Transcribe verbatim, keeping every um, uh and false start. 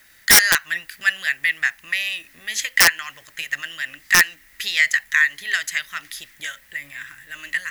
การหลับมันมันเหมือนเป็นแบบไม่ไม่ใช่การนอนปกติแต่มันเหมือนการเพลียจากการที่เราใช้ความคิดเยอะอะไรเงี้ยค่ะแล้วมันก็